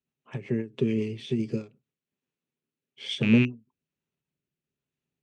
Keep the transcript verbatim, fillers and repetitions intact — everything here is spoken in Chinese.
还是对是一个什么